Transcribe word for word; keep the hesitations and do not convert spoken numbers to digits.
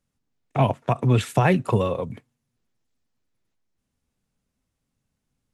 Oh, fi- it was Fight Club.